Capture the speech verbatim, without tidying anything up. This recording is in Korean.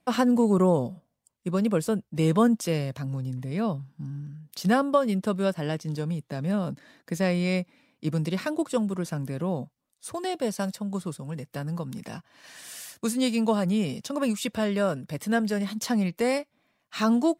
한국으로 이번이 벌써 네 번째 방문인데요. 음, 지난번 인터뷰와 달라진 점이 있다면 그 사이에 이분들이 한국 정부를 상대로 손해배상 청구 소송을 냈다는 겁니다. 무슨 얘기인고 하니 천구백육십팔 년 베트남전이 한창일 때 한국